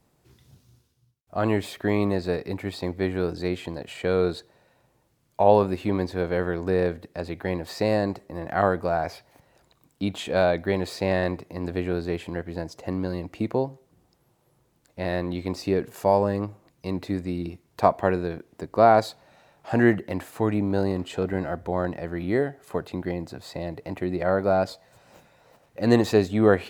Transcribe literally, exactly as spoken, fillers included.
On your screen is an interesting visualization that shows all of the humans who have ever lived as a grain of sand in an hourglass. Each uh, grain of sand in the visualization represents ten million people, and you can see it falling into the top part of the, the glass. one hundred forty million children are born every year. fourteen grains of sand enter the hourglass. And then it says, you are